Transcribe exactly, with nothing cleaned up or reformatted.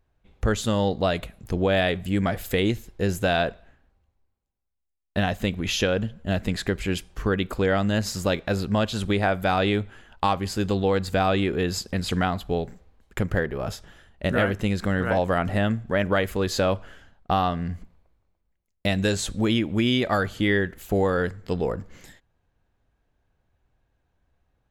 personal, like the way I view my faith is that, and I think we should, and I think scripture is pretty clear on this, is like as much as we have value, obviously the Lord's value is insurmountable compared to us, and right. everything is going to revolve right. around him, and rightfully so. Um, and this, we, we are here for the Lord.